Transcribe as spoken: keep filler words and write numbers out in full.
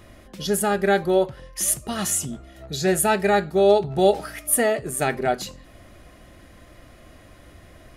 że zagra go z pasji, że zagra go, bo chce zagrać.